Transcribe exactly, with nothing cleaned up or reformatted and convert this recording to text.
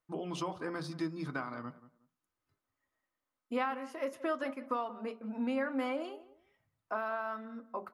onderzocht en mensen die dit niet gedaan hebben? Ja, dus het speelt denk ik wel me- meer mee. Um, ook